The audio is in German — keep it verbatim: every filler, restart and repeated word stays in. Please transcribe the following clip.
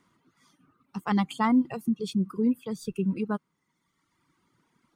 Auf einer kleinen öffentlichen Grünfläche gegenüber